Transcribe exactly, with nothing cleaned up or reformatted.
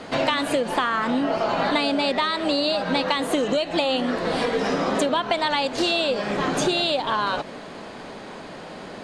การสื่อสารในในด้านนี้ในการสื่อด้วยเพลงถือว่าเป็นอะไรที่ที่